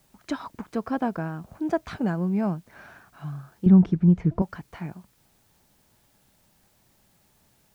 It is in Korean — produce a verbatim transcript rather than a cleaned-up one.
북적북적하다가 혼자 탁 남으면 아, 이런 기분이 들 것 같아요.